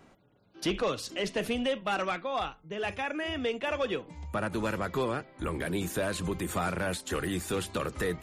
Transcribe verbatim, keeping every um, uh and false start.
Chicos, este finde barbacoa. De la carne me encargo yo. Para tu barbacoa, longanizas, butifarras, chorizos, tortetas...